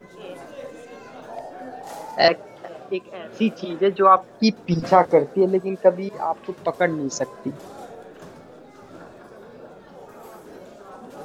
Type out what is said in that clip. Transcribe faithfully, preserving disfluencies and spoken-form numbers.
एक एक ऐसी चीज है जो आपकी पीछा करती है लेकिन कभी आपको पकड़ नहीं सकती।